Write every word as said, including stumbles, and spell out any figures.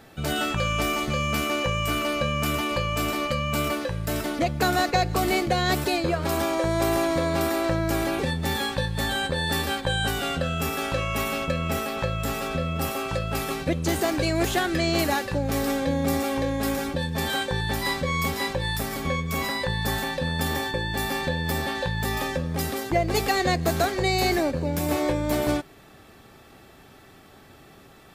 Yekawaka kuninda kiyo Vici sandi un shamiraku Yenikana kotonenu ku